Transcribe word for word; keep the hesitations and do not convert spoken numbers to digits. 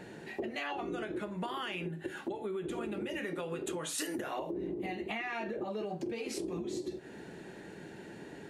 And now I'm going to combine what we were doing a minute ago with Torsindo and add a little bass boost.